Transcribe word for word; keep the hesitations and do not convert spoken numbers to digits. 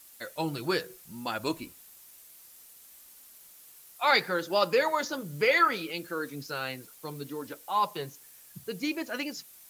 only with MyBookie. All right, Curtis, while there were some very encouraging signs from the Georgia offense, the defense, I think it's